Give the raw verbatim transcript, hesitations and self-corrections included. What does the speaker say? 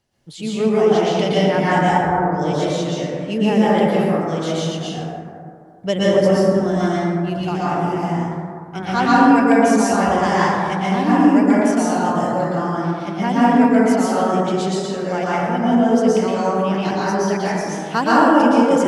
You realize you didn't have that relationship. You had a different relationship. But if it wasn't the one you thought you had. And how do you reconcile that? And how do you reconcile that we're gone? And how do you reconcile that you just took their life? I know I was in California, I was in Texas. How do you do this?